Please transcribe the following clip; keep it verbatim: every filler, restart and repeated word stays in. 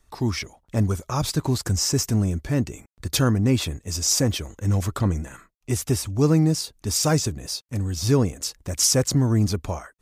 crucial. And with obstacles consistently impending, determination is essential in overcoming them. It's this willingness, decisiveness, and resilience that sets Marines apart.